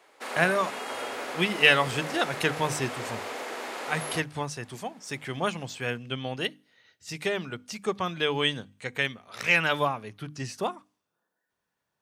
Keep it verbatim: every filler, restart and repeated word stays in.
Alors, oui, et alors je vais te dire à quel point c'est étouffant. À quel point c'est étouffant, c'est que moi je m'en suis demandé si quand même le petit copain de l'héroïne, qui a quand même rien à voir avec toute l'histoire,